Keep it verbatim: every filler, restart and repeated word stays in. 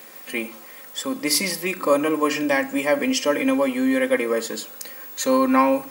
three. So this is the kernel version that we have installed in our U Eureka devices. So now